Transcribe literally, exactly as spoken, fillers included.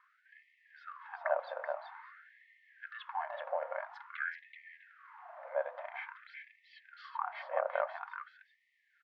Hypnosis. At this point, this point, that's the meditation slash hypnosis.